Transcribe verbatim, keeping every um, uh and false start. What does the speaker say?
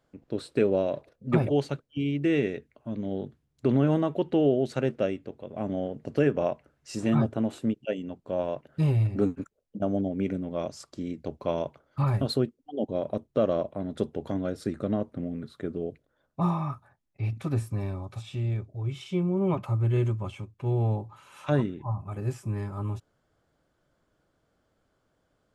としては、旅はい。行先で、あの、どのようなことをされたいとか、あの、例えば自然はい。を楽しみたいのか、ええ、文化的なものを見るのが好きとか、はい。まあそういったものがあったら、あの、ちょっと考えやすいかなと思うんですけど、ああ、えっとですね、私、美味しいものが食べれる場所と、はい。あ、あれですね、あの、